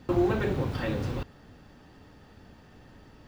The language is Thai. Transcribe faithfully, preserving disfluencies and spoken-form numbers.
บูไม่เป็นห่วงใครเลยใช่ไหม